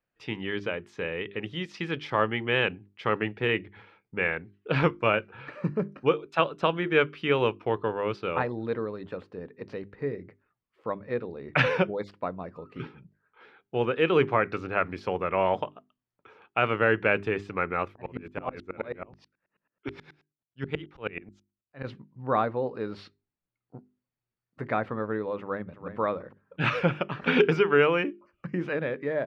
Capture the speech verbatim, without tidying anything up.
teen years, I'd say, and he's he's a charming man, charming pig man. But what? Tell tell me the appeal of Porco Rosso. I literally just did. It's a pig from Italy, voiced by Michael Keaton. Well, the Italy part doesn't have me sold at all. I have a very bad taste in my mouth from all the Italians that I know. You hate planes. And his rival is the guy from Everybody Loves Raymond, the brother. Is it really? He's in it, yeah.